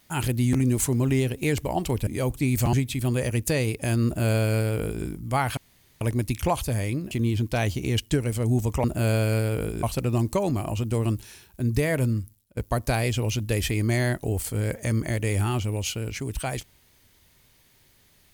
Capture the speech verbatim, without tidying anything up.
vragen die jullie nu formuleren eerst beantwoord. Ook die van positie van de R I T en uh, waar gaat eigenlijk met die klachten heen? Als je niet eens een tijdje eerst durven hoeveel klachten uh, achter er dan komen. Als het door een, een derde partij zoals het D C M R of uh, M R D H zoals uh, Sjoerd Gijs